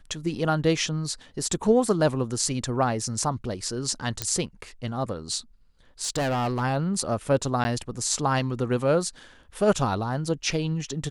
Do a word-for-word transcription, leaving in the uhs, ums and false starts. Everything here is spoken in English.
to the inundations is to cause the level of the sea to rise in some places and to sink in others. Sterile lands are fertilized with the slime of the rivers. Fertile lands are changed into